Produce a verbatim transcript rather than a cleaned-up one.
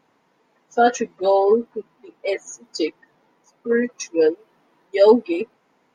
Such a goal could be ascetic, spiritual, yogic.